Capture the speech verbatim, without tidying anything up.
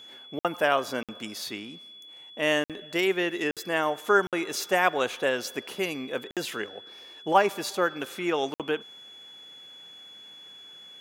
one thousand B C, and David is now firmly established as the king of Israel. Life is starting to feel a little bit